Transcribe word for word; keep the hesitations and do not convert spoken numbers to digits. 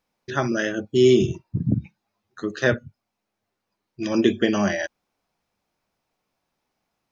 ทำอะไรครับพี่ก็แค่นอนดึกไปหน่อยอะ